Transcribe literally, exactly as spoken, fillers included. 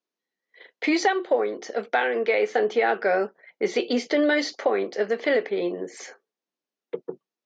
Pusan Point of Barangay Santiago is the easternmost point of the Philippines.